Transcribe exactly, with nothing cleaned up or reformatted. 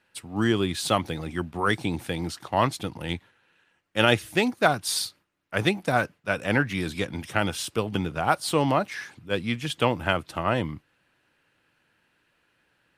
It's really something. Like, you're breaking things constantly. And I think that's, I think that that energy is getting kind of spilled into that so much that you just don't have time.